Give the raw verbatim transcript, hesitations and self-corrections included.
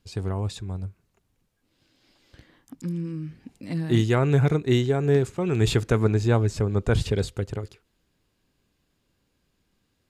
з'являлось у мене. Mm, uh... І, я не гар... І я не впевнений, що в тебе не з'явиться воно теж через п'ять років.